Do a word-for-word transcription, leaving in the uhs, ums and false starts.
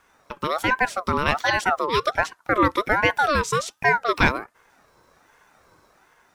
Utilizar su tolerancia a los antibióticos, por lo que convertirlos es complicado.